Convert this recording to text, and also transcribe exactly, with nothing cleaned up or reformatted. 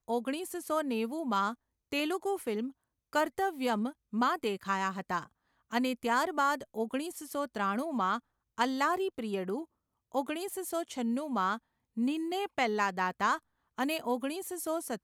ઓગણીસસો નેવુંમાં તેલુગુ ફિલ્મ 'કર્તવ્યમ'માં દેખાયા હતા અને ત્યારબાદ ઓગણીસસો ત્રાણુંમાં 'અલ્લારી પ્રિયડુ', ઓગણીસસો છન્નુંમાં 'નિન્ને પેલ્લાદાતા' અને ઓગણીસસો